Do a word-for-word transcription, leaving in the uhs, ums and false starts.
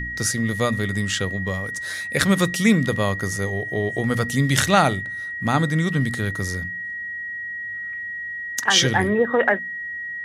טסים לבד והילדים יישארו בארץ. איך מבטלים דבר כזה, או, או, או מבטלים בכלל? מה המדיניות במקרה כזה? אז אני יכול...